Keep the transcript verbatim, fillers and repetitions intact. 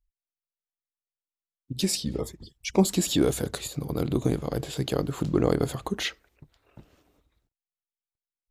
Qu'est-ce qu'il va faire? Je pense qu'est-ce qu'il va faire Cristiano Ronaldo quand il va arrêter sa carrière de footballeur, il va faire coach?